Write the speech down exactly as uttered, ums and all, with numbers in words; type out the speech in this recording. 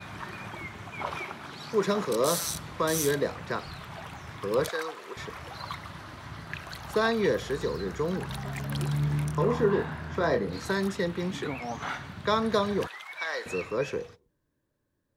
护城河宽约两丈，河深五尺。三月十九日中午，侯世禄率领三千兵士，刚刚用太子河水